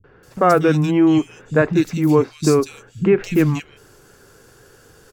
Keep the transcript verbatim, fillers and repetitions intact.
Father knew that if he was to give him